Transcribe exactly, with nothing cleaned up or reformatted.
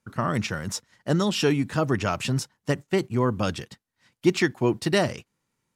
for car insurance, and they'll show you coverage options that fit your budget. Get your quote today